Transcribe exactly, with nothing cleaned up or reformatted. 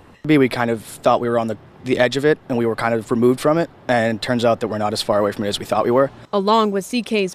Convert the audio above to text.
Maybe we kind of thought we were on the, the edge of it and we were kind of removed from it, and it turns out that we're not as far away from it as we thought we were. Along with C K's